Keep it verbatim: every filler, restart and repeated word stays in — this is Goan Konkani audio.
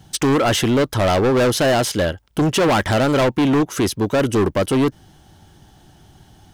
स्टोर आशिल्लो थळावो वेवसाय आसल्यार, तुमच्या वाठारांत रावपी लोक फेसबुकार जोडपाचो यत्न